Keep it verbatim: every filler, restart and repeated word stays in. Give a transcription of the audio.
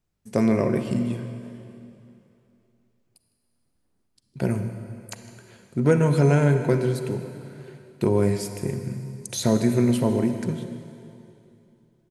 estando la orejilla. Pero, pues bueno, ojalá encuentres tu, tu, este, tus audífonos favoritos.